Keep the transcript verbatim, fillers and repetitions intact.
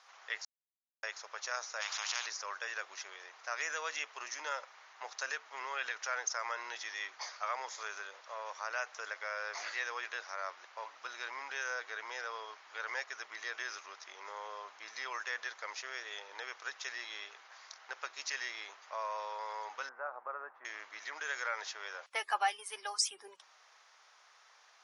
یک سو پچاس تا یک سو چالیس ته ولټیج راکوز شوی دی د هغې د وجې پروجونه مختلف نور الکترانیک سامانونه چې دي هغه مو سوځېدلي او حالات لکه بجلی د وجې ډېر خراب دی او بل ګرمي هم ډېره ګرمۍ ده ګرمۍ کې د بجلي ډېر ضرورت وي نو بجلي ولټیج ډېر کم شوی دی نه به فرج چلېږي نه پکې چلېږي او بل دا خبره ده چې بجلي هم ډېره ګرانه شوې ده د قبایلي ضلعو اوسېدونکي